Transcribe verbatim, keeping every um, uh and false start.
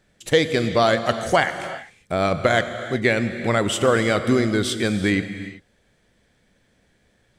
taken by a quack uh, back, again, when I was starting out doing this in the